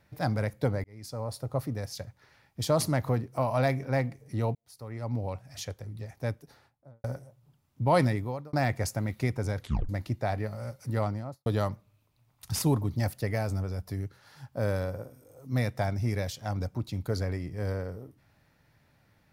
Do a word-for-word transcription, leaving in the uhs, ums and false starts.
emberek tömegei szavaztak a Fideszre. És azt meg, hogy a, a leg, legjobb sztori a MOL esete, ugye. Tehát Bajnai Gordon elkezdte még kétezer-kilencben kitárgyalni azt, hogy a Szurgut-Nyeftye gáznevezetű méltán híres, ám de Putyin közeli